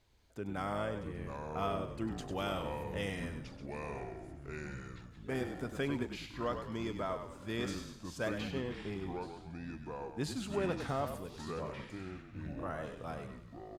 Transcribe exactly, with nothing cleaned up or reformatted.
The nine, yeah. uh, through twelve, and man, the thing that struck me about this section is this is where the conflict starts, right? Like